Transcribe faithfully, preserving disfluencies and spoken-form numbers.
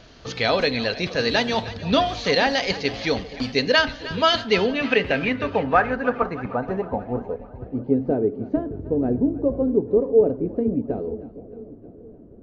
Que ahora en el Artista del Año no será la excepción y tendrá más de un enfrentamiento con varios de los participantes del concurso. Y quién sabe, quizá con algún co-conductor o artista invitado.